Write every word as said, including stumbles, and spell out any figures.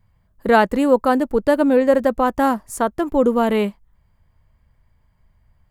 ராத்திரி உட்கார்ந்து புத்தகம் எழுதுறத பாத்தா சத்தம் போடுவாரே.